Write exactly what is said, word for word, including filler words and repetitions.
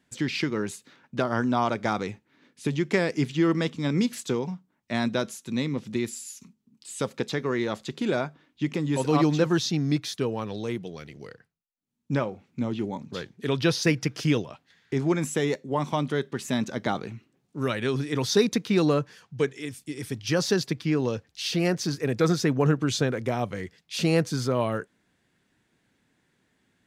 your sugars that are not agave. So you can, if you're making a mixto, and that's the name of this subcategory of tequila, you can use. Although you'll never see mixto on a label anywhere. No, no, you won't. Right. It'll just say tequila. It wouldn't say one hundred percent agave. Right. It'll, it'll say tequila, but if if it just says tequila, chances, and it doesn't say one hundred percent agave, chances are